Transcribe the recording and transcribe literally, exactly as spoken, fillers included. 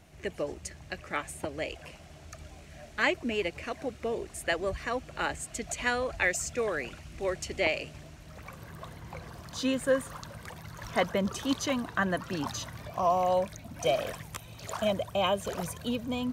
the boat across the lake. I've made a couple boats that will help us to tell our story for today. Jesus had been teaching on the beach all day, and as it was evening,